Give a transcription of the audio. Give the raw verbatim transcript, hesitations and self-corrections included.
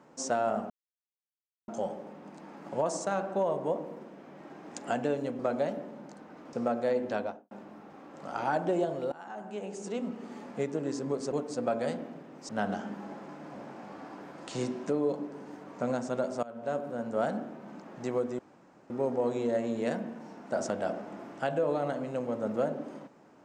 saqa. Rasaqa apa? Adanya sebagai sebagai darah. Ada yang lagi ekstrim, itu disebut-sebut sebagai nanah. Gitu tengah sadap-sadap tuan-tuan, tiba-tiba bagi air ya tak sadap. Ada orang nak minum tuan-tuan,